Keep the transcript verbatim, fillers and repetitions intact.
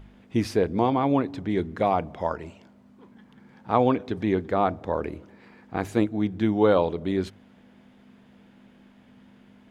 He said, Mom, I want it to be a God party. I want it to be a God party. I think we do well to be as